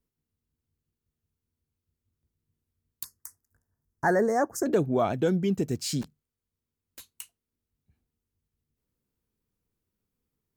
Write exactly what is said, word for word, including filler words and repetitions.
Alale ya kusa dahuwa don Binta ta ci.